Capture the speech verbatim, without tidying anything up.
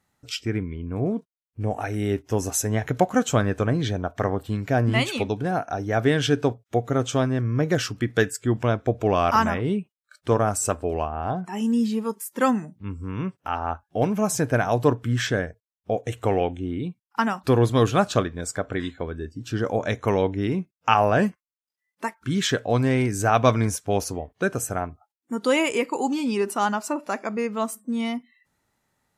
štyri minút. No a je to zase nejaké pokračovanie, to není žiadna prvotinka, nič podobne. A ja viem, že je to pokračovanie mega šupipecky úplne populárnej, ano, ktorá sa volá Tajný život stromu. Uh-huh. A on vlastne, ten autor, píše o ekológii, ano, ktorú sme už načali dneska pri výchove detí, čiže o ekológii, ale tak píše o nej zábavným spôsobom. To je ta sranda. No to je jako umění docela napsat tak, aby vlastně